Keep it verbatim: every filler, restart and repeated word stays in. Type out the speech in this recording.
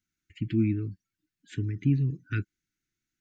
destituido, sometido a